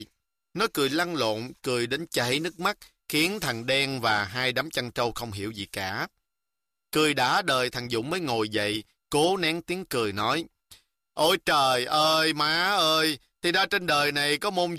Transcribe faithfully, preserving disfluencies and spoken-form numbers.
Nó cười lăn lộn, cười đến chảy nước mắt, khiến thằng Đen và hai đám chăn trâu không hiểu gì cả. Cười đã đời thằng Dũng mới ngồi dậy, cố nén tiếng cười nói: Ôi trời ơi, má ơi, thì ra trên đời này có môn